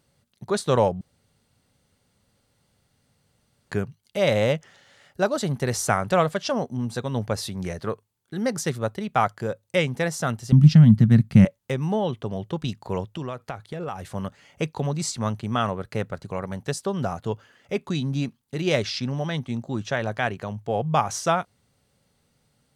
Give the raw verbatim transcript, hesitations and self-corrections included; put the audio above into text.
questo robot è la cosa interessante. Allora facciamo un secondo un passo indietro. Il MagSafe Battery Pack è interessante semplicemente perché è molto molto piccolo, tu lo attacchi all'iPhone, è comodissimo anche in mano perché è particolarmente stondato e quindi riesci in un momento in cui c'hai la carica un po' bassa